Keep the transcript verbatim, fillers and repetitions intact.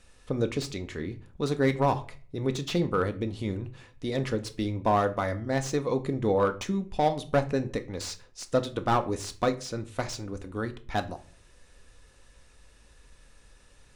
From the trysting tree was a great rock, in which a chamber had been hewn, the entrance being barred by a massive oaken door two palms' breadth in thickness, studded about with spikes and fastened with a great padlock.